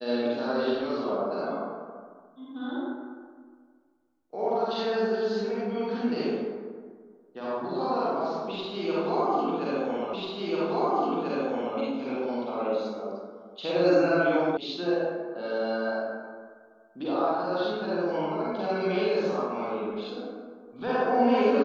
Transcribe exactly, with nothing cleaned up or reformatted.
e, bir tane eviniz var değil mi? Hı hı. Orada çerezleri silmek mümkün değil. Ya bu kadar basit bir şey yapılamaz mı bir telefonla, bir telefon tarayıcısına? Çerezler yok. İşte e, bir arkadaşın telefonundan kendi mail hesabıma girmiştim. Ve o maili